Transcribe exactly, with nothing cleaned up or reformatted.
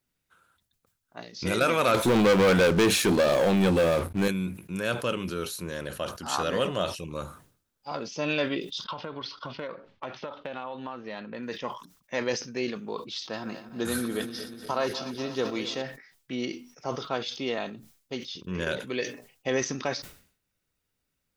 Hani şey Neler var değil. aklında böyle beş yıla, on yıla ne ne yaparım diyorsun yani farklı bir şeyler Abi var mı aklında? abi seninle bir kafe burs kafe açsak fena olmaz yani. Ben de çok hevesli değilim bu işte. Hani dediğim gibi para için girince bu işe bir tadı kaçtı yani. Pek Ya, e, böyle hevesim kaçtı.